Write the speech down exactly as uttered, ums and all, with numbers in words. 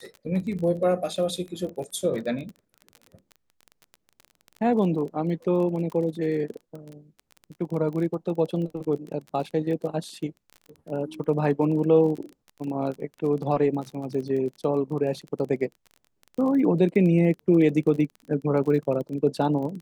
তুমি কি বই পড়ার পাশাপাশি কিছু করছো ইদানিং? হ্যাঁ বন্ধু, আমি তো মনে করো যে আহ, একটু ঘোরাঘুরি করতে পছন্দ করি। আর বাসায় যেহেতু আসছি, আহ, ছোট ভাই বোন গুলো তোমার একটু ধরে মাঝে মাঝে যে চল ঘুরে আসি কোথা থেকে। তো ওই ওদেরকে নিয়ে একটু এদিক ওদিক ঘোরাঘুরি করা। তুমি তো জানো